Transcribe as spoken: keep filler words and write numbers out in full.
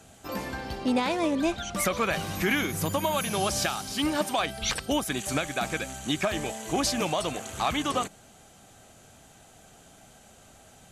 いないわよね。そこでクルー外回りのウォッシャー新発売。ホースにつなぐだけでにかいも格子の窓も網戸だ。